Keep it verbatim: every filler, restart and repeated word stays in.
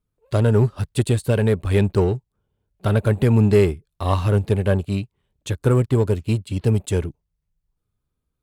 తనను హత్య చేస్తారనే భయంతో తనకంటే ముందే ఆహారం తినడానికి చక్రవర్తి ఒకరికి జీతమిచ్చారు.